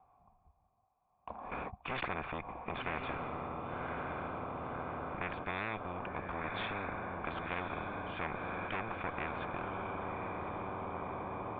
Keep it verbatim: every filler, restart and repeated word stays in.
Gidslerne fik en svær tid. Niels Bagerud og politiet beskrev dem som dumforelskede.